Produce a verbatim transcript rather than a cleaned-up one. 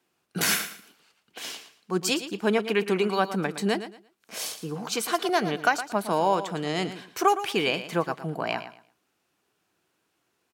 뭐지? 이 번역기를 돌린 것 같은 말투는? 이거 혹시 사기는 아닐까 싶어서 저는 프로필에 들어가 본 거예요.